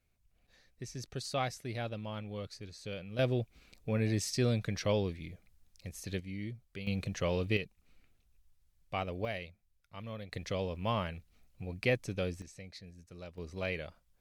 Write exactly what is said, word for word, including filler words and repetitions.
This is precisely how the mind works at a certain level when it is still in control of you, instead of you being in control of it. By the way, I'm not in control of mine, and we'll get to those distinctions at the levels later.